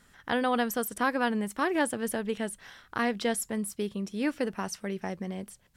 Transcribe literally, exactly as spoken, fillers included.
I don't know what I'm supposed to talk about in this podcast episode because I've just been speaking to you for the past forty-five minutes.